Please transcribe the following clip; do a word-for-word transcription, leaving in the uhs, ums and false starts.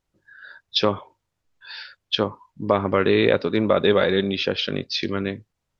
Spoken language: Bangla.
চ চ বাবারে, এতদিন বাদে বাইরের নিঃশ্বাসটা নিচ্ছি মানে।